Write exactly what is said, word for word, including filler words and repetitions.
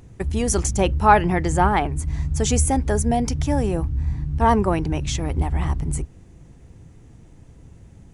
refusal to take part in her designs, so she sent those men to kill you. But I'm going to make sure it never happens again.